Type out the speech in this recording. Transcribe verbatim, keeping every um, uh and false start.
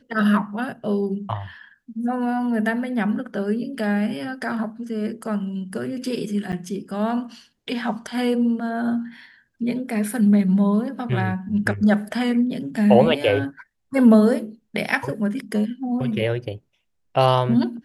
cao học á. Ừ, Ờ. nó- người ta mới nhắm được tới những cái ờ, cao học như thế, còn cỡ như chị thì là chỉ có đi học thêm ờ, những cái phần mềm mới, hoặc Ừ. là Ừ. cập nhật thêm những Ủa mà cái chị, ờ, cái mới để áp ủa, dụng vào thiết kế ủa thôi. chị ủa chị Ờm, Ừ?